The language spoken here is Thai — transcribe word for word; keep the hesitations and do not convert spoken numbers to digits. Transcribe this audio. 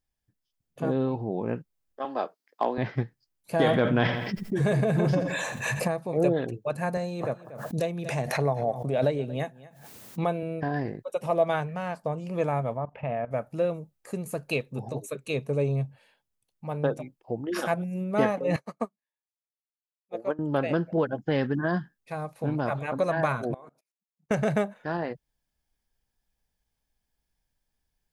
คเอรับอโหแล้วต้องแบบเอาไง ค เจ็บแบบไหน รับ ครับผเม แต่หมายถึงออ ว่าถ้าได้แบบได้มีแผลถลอกหรืออะไรอย่างเงี้ย มัน ใช่ มันจะทรมานมากเนาะ ยิ่งเวลาแบบว่าแผลแบบเริ่มขึ้นสะเก็ดหโรอือโฮ ตกสะเก็ด อะไรอย่างเงี้ย มันแต่จะผมนี่คแบบันเจม็ากเลย เลย เนาะ โแอล้้วโฮ ก็มันแแบสบมันปวดอักเสบเลยนะ ครับผม อาบน้มันแบบมัำก็ลนน่า ำบาโอ้โฮ กเนาะ ใช่